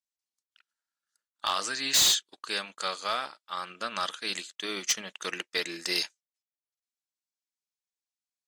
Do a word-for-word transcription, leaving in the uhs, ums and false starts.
Азыр иш УКМКга андан аркы иликтөө үчүн өткөрүлүп берилди.